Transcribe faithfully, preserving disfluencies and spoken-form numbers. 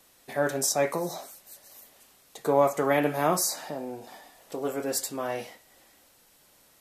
inheritance cycle to go off to Random House and deliver this to my